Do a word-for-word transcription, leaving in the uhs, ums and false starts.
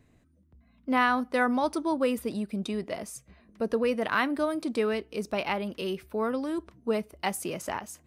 Now, there are multiple ways that you can do this, but the way that I'm going to do it is by adding a for loop with S C S S.